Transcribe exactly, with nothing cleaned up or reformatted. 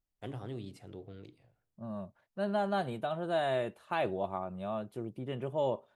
全长就一千多公里。嗯，那那那你当时在泰国哈，你要就是地震之后，